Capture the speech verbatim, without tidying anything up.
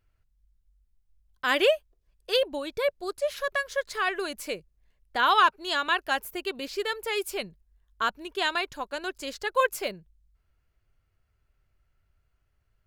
আরে, এই বইটায় পঁচিশ শতাংশ ছাড় রয়েছে, তাও আপনি আমার কাছ থেকে বেশি দাম চাইছেন! আপনি কি আমায় ঠকানোর চেষ্টা করছেন?